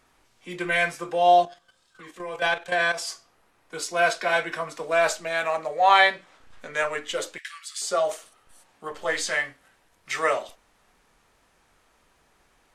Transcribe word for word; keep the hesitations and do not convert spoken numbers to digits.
He demands the ball. We throw that pass. This last guy becomes the last man on the line, and then it just becomes a self-replacing drill.